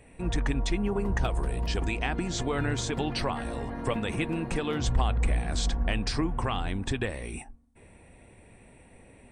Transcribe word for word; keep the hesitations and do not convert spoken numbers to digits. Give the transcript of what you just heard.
To continuing coverage of the Abby Zwerner civil trial from the Hidden Killers podcast and True Crime Today.